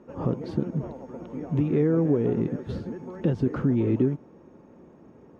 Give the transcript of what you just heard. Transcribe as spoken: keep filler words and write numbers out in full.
Hudson, the airwaves as a creative